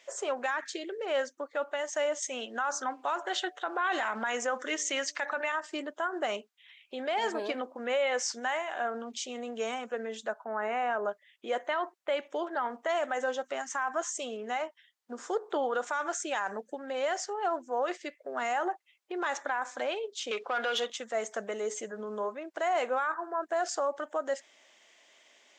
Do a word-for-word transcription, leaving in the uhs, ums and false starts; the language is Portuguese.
Assim, o gatilho mesmo, porque eu pensei assim, nossa, não posso deixar de trabalhar, mas eu preciso ficar com a minha filha também. E mesmo uhum. que no começo, né, eu não tinha ninguém para me ajudar com ela, e até optei por não ter, mas eu já pensava assim, né, no futuro, eu falava assim, ah, no começo eu vou e fico com ela, e mais para frente, quando eu já estiver estabelecida no novo emprego, eu arrumo uma pessoa para poder